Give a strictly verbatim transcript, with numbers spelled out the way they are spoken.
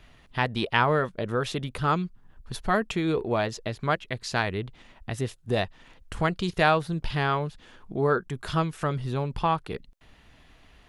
Had the hour of adversity come, Passepartout was as much excited as if the twenty thousand pounds were to come from his own pocket.